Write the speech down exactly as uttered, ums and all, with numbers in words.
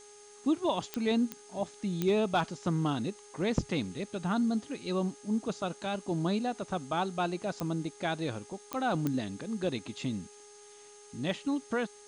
पूर्व Australian of the इयरबाट सम्मानित grace टेमले प्रधानमन्त्री एवं उनको सरकारको महिला तथा बालबालिका सम्बन्धी कार्यहरूको कडा मूल्याङ्कन गरेकी छिन्। National press